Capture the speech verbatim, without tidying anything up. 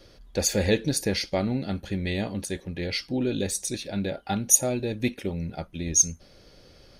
Das Verhältnis der Spannung an Primär- und Sekundärspule lässt sich an der Anzahl der Wicklungen ablesen.